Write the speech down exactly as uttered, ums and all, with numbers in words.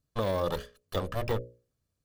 اور کمپیوٹر